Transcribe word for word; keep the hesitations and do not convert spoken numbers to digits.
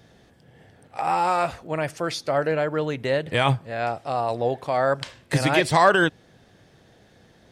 Uh, when I first started, I really did. Yeah? Yeah, uh, low carb. Because it I, gets harder.